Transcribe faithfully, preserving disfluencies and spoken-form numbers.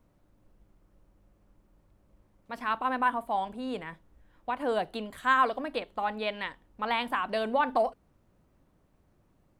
มาเช้าป้าแม่บ้านเขาฟ้องพี่นะว่าเธอกินข้าวแล้วก็ไม่เก็บตอนเย็นน่ะแมลงสาบเดินว่อนโต๊ะ